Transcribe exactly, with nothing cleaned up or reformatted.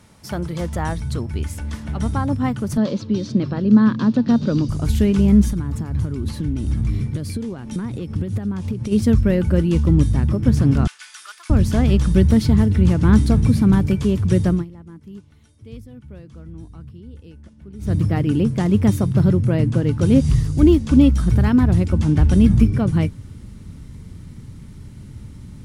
सन् दुई हजार चौबिस। अब पालो भएको छ एसबीएस नेपालीमा आजका प्रमुख अस्ट्रेलियन समाचारहरू सुन्ने र सुरुवातमा एक वृद्धमाथि टेजर प्रयोग गरिएको मुद्दाको प्रसङ्ग। गत वर्ष एक वृद्ध शहर गृहमा चक्कु समातेकी एक वृद्ध महिलामाथि टेजर प्रयोग गर्नु अघि एक पुलिस अधिकारीले गालीका शब्दहरू प्रयोग गरेकोले उनी कुनै खतरामा रहेको भन्दा पनि दिक्क भए